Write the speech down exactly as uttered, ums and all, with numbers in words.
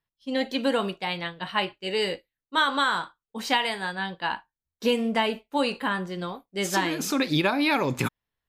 ヒノキ風呂みたいなんが入ってる、まあまあ、おしゃれななんか、現代っぽい感じのデザイン。それ、それいらんやろって